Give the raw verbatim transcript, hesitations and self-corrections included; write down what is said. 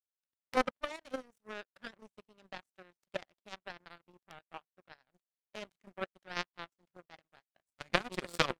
Well, the plan is we're currently seeking investors to get a camper and R V park off the ground and to convert the draft house into a bed and breakfast. I got you. So